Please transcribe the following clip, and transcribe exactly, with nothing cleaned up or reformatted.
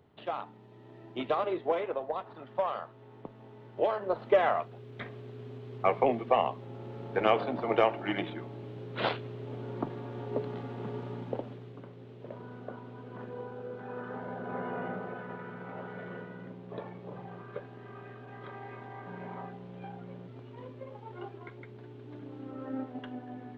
Shop. He's on his way to the Watson farm. Warn the Scarab. I'll phone the farm. Then I'll send someone down to release you.